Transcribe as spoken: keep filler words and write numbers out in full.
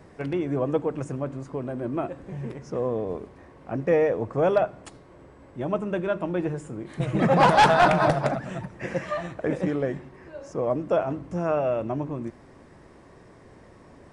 అండి ఇది వంద కోట్ల సినిమా చూసుకోండి అని అన్నా. సో అంటే ఒకవేళ యమతం దగ్గర తొంభై చేసేస్తుంది ఐ ఫీల్ లైక్. సో అంత అంత నమ్మకం ఉంది.